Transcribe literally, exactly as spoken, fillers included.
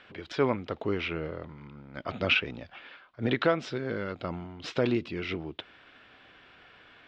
В целом такое же отношение. Американцы там столетия живут.